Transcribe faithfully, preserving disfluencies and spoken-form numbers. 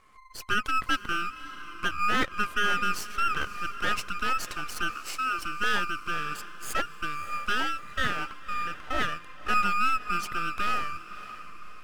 Speaking quickly, but not before his student had brushed against him so that she was aware that there was something very hard and hard underneath his gray gown.